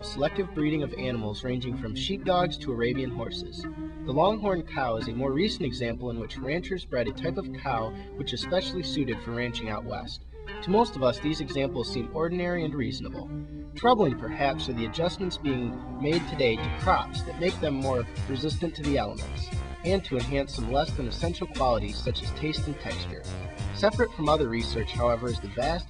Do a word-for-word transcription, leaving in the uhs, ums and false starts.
selective breeding of animals ranging from sheepdogs to Arabian horses. The longhorn cow is a more recent example in which ranchers bred a type of cow which is specially suited for ranching out west. To most of us, these examples seem ordinary and reasonable. Troubling, perhaps, are the adjustments being made today to crops that make them more resistant to the elements, and to enhance some less than essential qualities such as taste and texture. Separate from other research, however, is the vast